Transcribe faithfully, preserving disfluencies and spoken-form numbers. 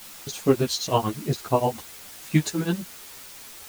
for this song is called Futumin.